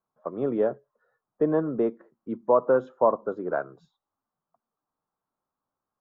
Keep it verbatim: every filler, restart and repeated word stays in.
família tenen bec i potes fortes i grans.